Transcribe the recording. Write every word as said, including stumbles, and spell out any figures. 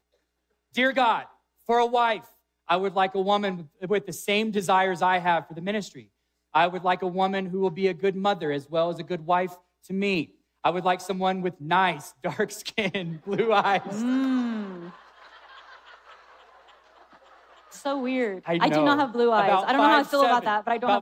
Dear God, for a wife, I would like a woman with the same desires I have for the ministry. I would like a woman who will be a good mother as well as a good wife to me. I would like someone with nice, dark skin, blue eyes. Mm. So weird. I, I do not have blue eyes. About I don't know how I feel seven, about that, but I don't have